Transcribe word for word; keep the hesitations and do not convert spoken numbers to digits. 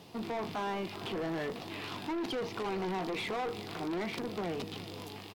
four point five kilohertz. We're just going to have a short commercial break.